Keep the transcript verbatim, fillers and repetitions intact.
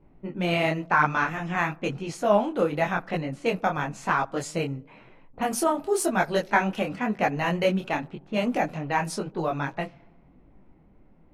แม่นตามมาห่างๆเป็นที่สองโดยได้รับคะแนนเสียงประมาณ ยี่สิบเปอร์เซ็นต์ ทางสองผู้สมัครเลือกตั้งแข่งขันกันนั้นได้มีการผิดเถียงกันทางด้านส่วนตัวมาตั้ง